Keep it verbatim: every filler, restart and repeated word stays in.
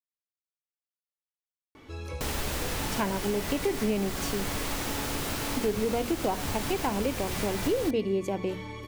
ছানাগুলো কেটে ধুয়ে নিচ্ছি। যদিও বা একটু টক থাকে তাহলে টক জলটি বেরিয়ে যাবে।